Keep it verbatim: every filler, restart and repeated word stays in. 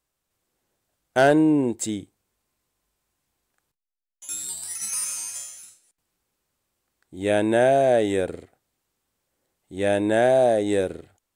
أنتِ يناير يناير